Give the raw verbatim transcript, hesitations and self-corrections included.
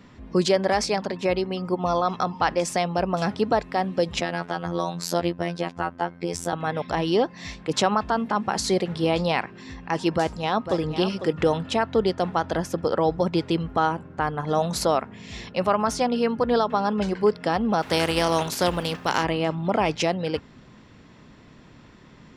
Hujan deras yang terjadi Minggu malam empat Desember mengakibatkan bencana tanah longsor di Banjar Tatak, Desa Manukaya, Kecamatan Tampak Siring, Gianyar. Akibatnya, pelinggih gedong Catu di tempat tersebut roboh ditimpa tanah longsor. Informasi yang dihimpun di lapangan menyebutkan material longsor menimpa area Merajan milik